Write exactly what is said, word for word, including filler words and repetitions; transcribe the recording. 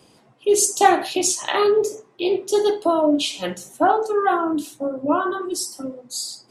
He stuck his hand into the pouch and felt around for one of the stones.